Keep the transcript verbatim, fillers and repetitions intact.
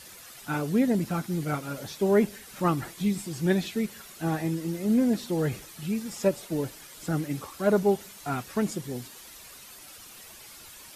Uh, we're going to be talking about a, a story from Jesus' ministry, uh, and, and in this story, Jesus sets forth some incredible uh, principles